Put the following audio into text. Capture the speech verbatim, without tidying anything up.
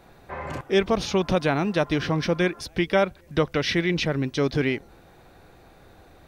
এরপর শ্রদ্ধা জানান জাতীয় সংসদের স্পিকার ডক্টর শিরীন শারমিন চৌধুরী।